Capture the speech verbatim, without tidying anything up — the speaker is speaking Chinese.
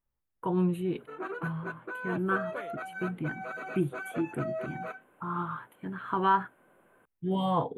工具啊，天呐，笔记本电脑，笔记本电脑啊，天呐，好吧，我